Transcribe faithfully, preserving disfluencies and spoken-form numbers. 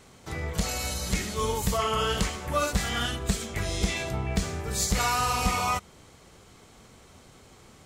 We will find what's meant to be the star.